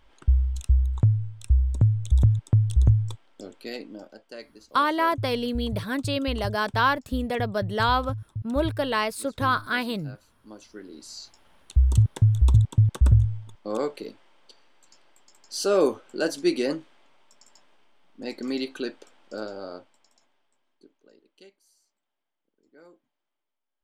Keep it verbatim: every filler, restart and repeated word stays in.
आला तइलीमी ढांचे में लॻातार थींदड़ बदिलाव मुल्क लाइ सुठा आहिनि। Okay. So, let's begin. Make a MIDI clip uh, to play the kicks. There we go.